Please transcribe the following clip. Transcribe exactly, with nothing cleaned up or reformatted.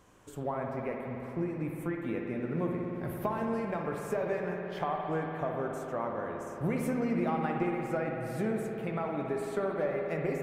Just wanted to get completely freaky at the end of the movie. And finally, number seven, chocolate-covered strawberries. Recently, the online dating site Zeus came out with this survey, and basically